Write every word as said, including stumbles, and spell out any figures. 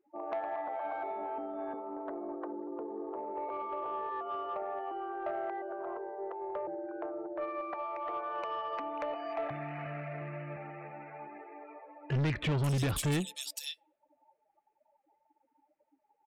Lectures en liberté